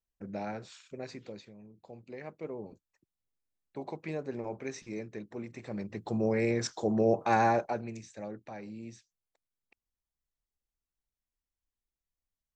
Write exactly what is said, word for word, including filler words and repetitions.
verdad es una situación compleja, pero ¿tú qué opinas del nuevo presidente, él políticamente, cómo es, cómo ha administrado el país?